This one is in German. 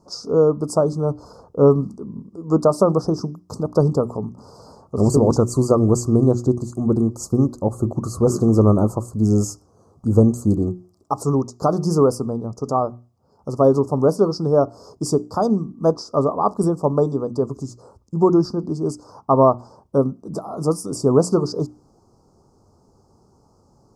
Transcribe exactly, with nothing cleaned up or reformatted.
äh, bezeichne, ähm, wird das dann wahrscheinlich schon knapp dahinter kommen. Also da muss man auch dazu sagen, WrestleMania steht nicht unbedingt zwingend auch für gutes Wrestling, sondern einfach für dieses Event-Feeling. Absolut, gerade diese WrestleMania, total. Also weil so vom Wrestlerischen her ist hier kein Match, also abgesehen vom Main Event, der wirklich überdurchschnittlich ist, aber ähm, ansonsten ist hier wrestlerisch echt